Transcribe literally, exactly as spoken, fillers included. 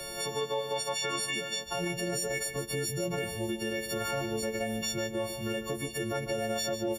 Ani teraz eksploatuje z domu, mój dyrektor handlu zagranicznego, mleko bity Magdalena Szawłowska.